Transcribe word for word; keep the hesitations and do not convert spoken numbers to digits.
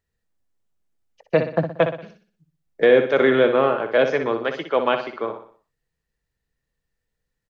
Qué terrible, ¿no? Acá decimos México mágico.